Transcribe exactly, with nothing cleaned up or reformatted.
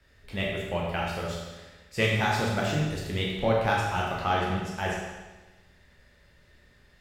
connect with podcasters. Zencastr's mission is to make podcast advertisements as